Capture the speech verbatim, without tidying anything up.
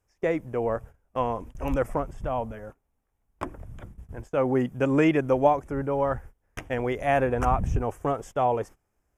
escape door um, on their front stall there. And so we deleted the walk-through door and we added an optional front stall